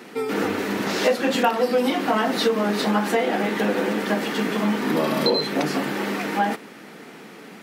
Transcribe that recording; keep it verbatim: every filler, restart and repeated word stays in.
Est-ce que tu vas revenir quand même sur, sur Marseille avec euh, ta future tournée? Bah, ouais, je pense. Hein. Ouais.